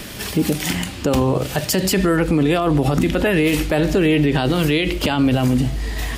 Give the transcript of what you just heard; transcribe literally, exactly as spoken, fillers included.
ठीक है। तो अच्छे अच्छे प्रोडक्ट मिल गए और बहुत ही पता है रेट, पहले तो रेट दिखा दूँ, रेट क्या मिला मुझे।